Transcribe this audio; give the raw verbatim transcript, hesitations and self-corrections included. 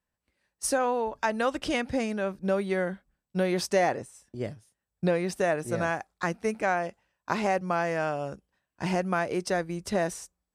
So I know the campaign of know your know your status. Yes. Know your status. Yes. And I, I think I I had my uh I had my H I V test